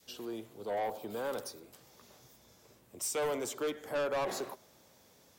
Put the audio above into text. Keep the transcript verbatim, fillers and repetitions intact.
with all of humanity. And so in this great paradoxical